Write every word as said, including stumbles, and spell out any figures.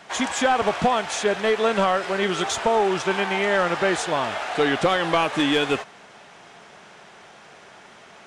Cheap shot of a punch at Nate Linhart when he was exposed and in the air on the baseline. So you're talking about the uh, the